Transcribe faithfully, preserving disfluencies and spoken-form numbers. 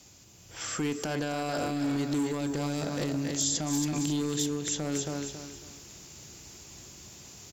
fritada, medu vada, and some gyros.